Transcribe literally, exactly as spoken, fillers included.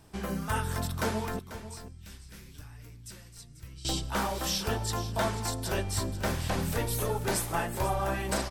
Macht gut, sie leitet mich auf Schritt und Tritt. Fips, du bist mein Freund.